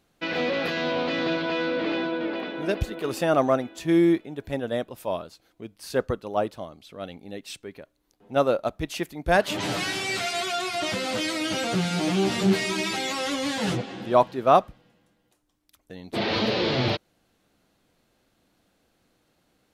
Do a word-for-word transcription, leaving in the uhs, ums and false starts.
With that particular sound, I'm running two independent amplifiers with separate delay times running in each speaker. Another a pitch shifting patch. The octave up, then into